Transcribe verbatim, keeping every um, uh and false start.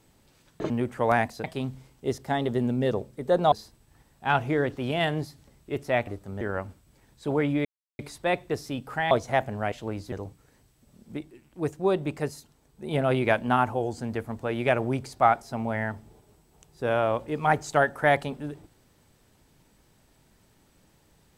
Neutral axis is kind of in the middle. It doesn't always. Out here at the ends, it's acted at the middle. So where you expect to see cracks always happen right middle. With wood, because you know you got knot holes in different places, you got a weak spot somewhere, so it might start cracking.